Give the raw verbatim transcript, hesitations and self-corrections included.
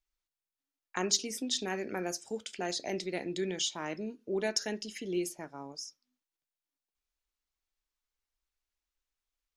Anschließend schneidet man das Fruchtfleisch entweder in dünne Scheiben oder trennt die Filets heraus.